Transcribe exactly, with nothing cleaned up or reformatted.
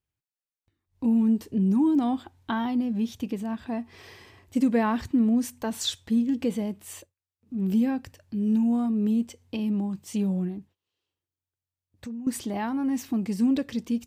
Und nur noch eine wichtige Sache, die du beachten musst: Das Spiegelgesetz wirkt nur mit Emotionen. Du musst lernen, es von gesunder Kritik